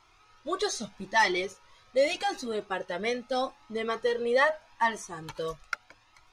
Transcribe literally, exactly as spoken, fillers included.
Muchos hospitales dedican su departamento de maternidad al santo.